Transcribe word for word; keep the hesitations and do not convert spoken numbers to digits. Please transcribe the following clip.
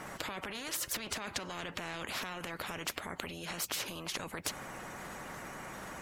properties. So we talked a lot about how their cottage property has changed over time.